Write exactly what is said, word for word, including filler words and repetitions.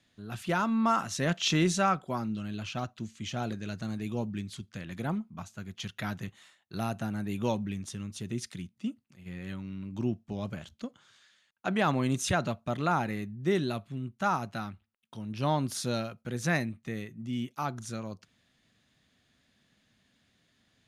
La fiamma si è accesa quando nella chat ufficiale della Tana dei Goblin su Telegram, basta che cercate la Tana dei Goblin se non siete iscritti, è un gruppo aperto, abbiamo iniziato a parlare della puntata con Jones presente di Axaroth